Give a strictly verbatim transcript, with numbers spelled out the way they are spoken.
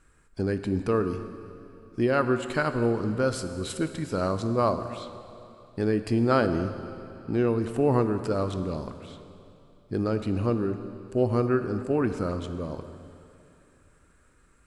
In eighteen thirty, the average capital invested was fifty thousand dollars. In eighteen ninety, nearly four hundred thousand dollars. In nineteen hundred, four hundred forty thousand dollars.